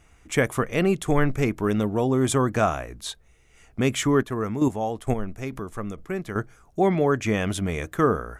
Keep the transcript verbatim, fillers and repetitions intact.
Check for any torn paper in the rollers or guides. Make sure to remove all torn paper from the printer or more jams may occur.